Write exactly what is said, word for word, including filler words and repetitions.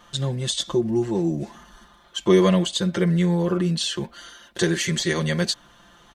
Znou městskou mluvou, spojovanou s centrem New Orleansu, především s jeho německým.